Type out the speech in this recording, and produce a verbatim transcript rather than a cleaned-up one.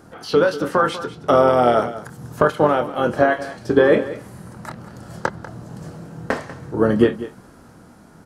So that's the first, uh, first one I've unpacked today. We're going to get